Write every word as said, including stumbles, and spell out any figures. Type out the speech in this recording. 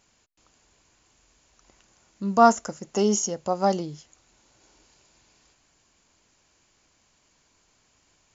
басков и таисия повалий